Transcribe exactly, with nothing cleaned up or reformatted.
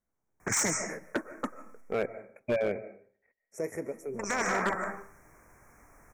Ouais, ouais, ouais. Sacré personnage.